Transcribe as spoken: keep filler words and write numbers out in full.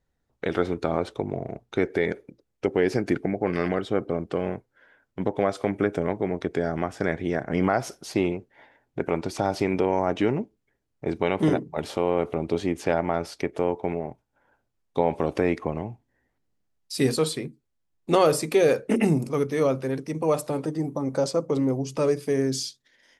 El resultado es como que te, te puedes sentir como con un almuerzo de pronto un poco más completo, ¿no? Como que te da más energía. A mí más si de pronto estás haciendo ayuno, es bueno que el Mm, almuerzo de pronto sí sea más que todo como, como proteico, ¿no? sí, eso sí. No, así que lo que te digo, al tener tiempo, bastante tiempo en casa, pues me gusta a veces.